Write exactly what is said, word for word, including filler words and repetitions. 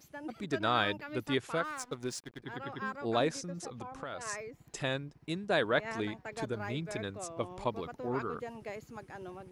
Cannot be denied that the effects of this license of the press tend indirectly to the maintenance of public order.